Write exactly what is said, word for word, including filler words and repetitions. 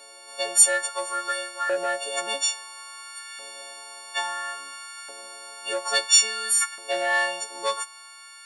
Insert the message. You could choose and look